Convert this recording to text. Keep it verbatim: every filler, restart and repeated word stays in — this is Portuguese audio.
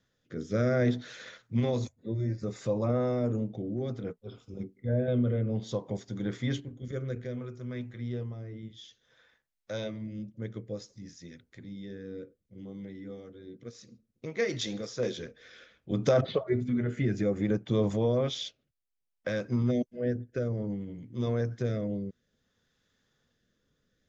casais, nós dois a falar um com o outro, através da câmara, não só com fotografias, porque o ver na câmara também cria mais, hum, como é que eu posso dizer? Cria uma maior, eh, proxim- engaging, ou seja, o estar só em fotografias e ouvir a tua voz, eh, não é tão, não é tão